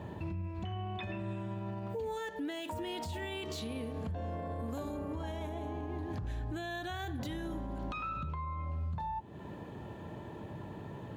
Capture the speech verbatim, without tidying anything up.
What makes me treat you the way that I do?